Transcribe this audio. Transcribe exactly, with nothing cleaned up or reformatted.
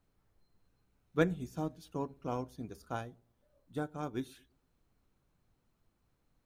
When he saw the storm clouds in the sky, Jaka wished